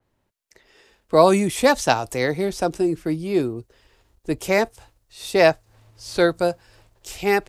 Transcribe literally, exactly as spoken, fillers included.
For all you chefs out there, here's something for you. The Camp Chef Serpa Camp